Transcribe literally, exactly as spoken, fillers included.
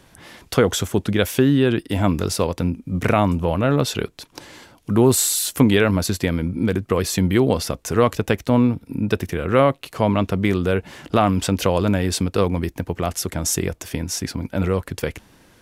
tar ju också fotografier i händelse av att en brandvarnare löser ut. Och då fungerar de här systemen väldigt bra i symbios. Att rökdetektorn detekterar rök, kameran tar bilder, larmcentralen är ju som ett ögonvittne på plats och kan se att det finns liksom en rökutveckling.